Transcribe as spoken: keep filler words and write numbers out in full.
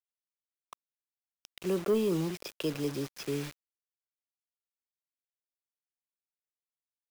любые мультики для детей